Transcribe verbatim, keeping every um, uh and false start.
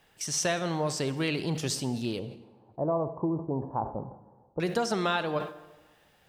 sixty-seven was a really interesting year. A lot of cool things happened. But it doesn't matter what